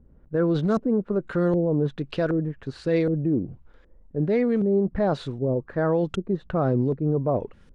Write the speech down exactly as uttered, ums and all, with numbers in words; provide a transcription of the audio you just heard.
There was nothing for the Colonel or Mister Kettridge to say or do, and they remained passive while Carroll took his time looking about.